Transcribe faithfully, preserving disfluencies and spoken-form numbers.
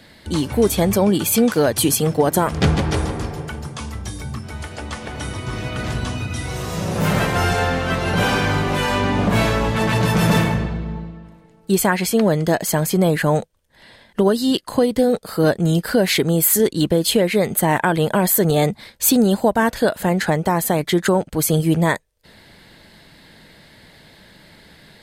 已故前总理辛格举行国葬。以下是新闻的详细内容。罗伊·奎登和尼克·史密斯已被确认在二零二四年悉尼霍巴特帆船大赛之中不幸遇难。